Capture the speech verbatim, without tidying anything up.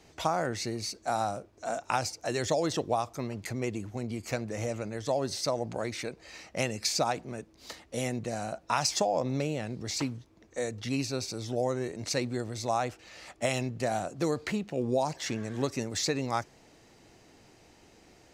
Pyres is, uh, I, there's always a welcoming committee when you come to heaven. There's always celebration and excitement. And uh, I saw a man receive uh, Jesus as Lord and Savior of his life. And uh, there were people watching and looking. They were sitting like